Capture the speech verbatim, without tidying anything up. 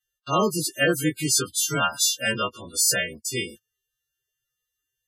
How did every piece of trash end up on the same tee?